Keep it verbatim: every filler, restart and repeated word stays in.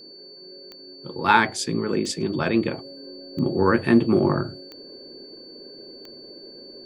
Relaxing, releasing, and letting go more and more.